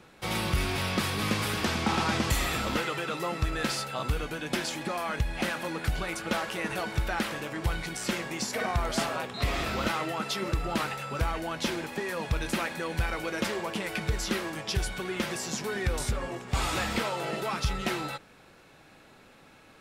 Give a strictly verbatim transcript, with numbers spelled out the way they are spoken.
A little bit of loneliness, a little bit of disregard, handful of complaints, but I can't help the fact that everyone can see these scars. What I want you to want, what I want you to feel, but it's like no matter what I do, I can't convince you to just believe this is real. So let go, watching you